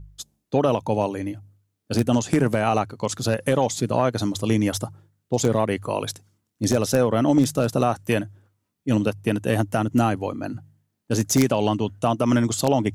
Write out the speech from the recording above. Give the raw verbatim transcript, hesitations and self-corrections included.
Todella kova linja. Ja siitä nousi hirveä äläkkä, koska se erosi siitä aikaisemmasta linjasta tosi radikaalisti. Niin siellä seurojen omistajista lähtien ilmoitettiin, että eihän tämä nyt näin voi mennä. Ja sitten siitä ollaan tullut, tämä on tämmöinen niin kuin salonki